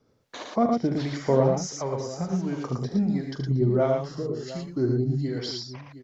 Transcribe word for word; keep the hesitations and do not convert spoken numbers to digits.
Fortunately for us, our sun will continue to be around for a few billion years.